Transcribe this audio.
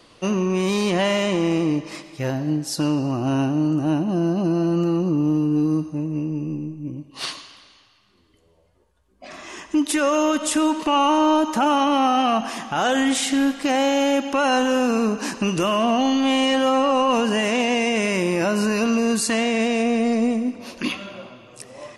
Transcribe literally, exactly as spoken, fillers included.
है क्या सुहाना जो छुपा था अर्श के पर्दों में रोज़े अज़ल से